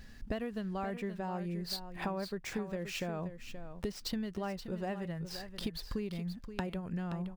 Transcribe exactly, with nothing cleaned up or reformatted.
Better than larger Better than values, larger values, however true, however their, show. True their show. This timid this life timid of evidence, life of evidence keeps pleading, keeps pleading I don't know. I don't